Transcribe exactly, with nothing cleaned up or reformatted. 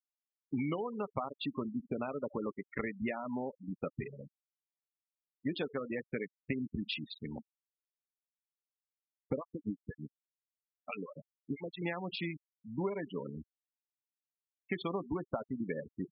non farci condizionare da quello che crediamo di sapere. Io cercherò di essere semplicissimo, però seguitemi. Allora, immaginiamoci due regioni, che sono due stati diversi.